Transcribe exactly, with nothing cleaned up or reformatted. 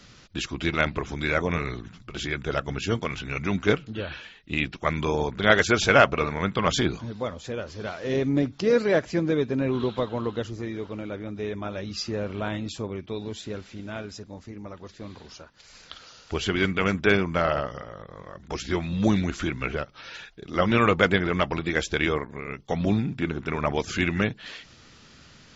discutirla en profundidad con el presidente de la Comisión, con el señor Juncker, ya. Y cuando tenga que ser, será, pero de momento no ha sido. Bueno, será, será. Eh, ¿Qué reacción debe tener Europa con lo que ha sucedido con el avión de Malaysia Airlines, sobre todo si al final se confirma la cuestión rusa? Pues evidentemente una posición muy, muy firme. O sea, la Unión Europea tiene que tener una política exterior común, tiene que tener una voz firme